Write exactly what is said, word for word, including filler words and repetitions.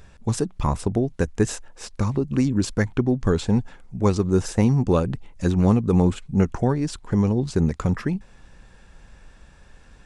Was it possible that this stolidly respectable person was of the same blood as one of the most notorious criminals in the country?